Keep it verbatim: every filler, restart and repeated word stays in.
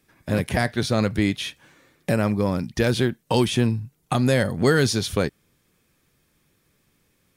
and a cactus on a beach, and I'm going desert, ocean. I'm there. Where is this place?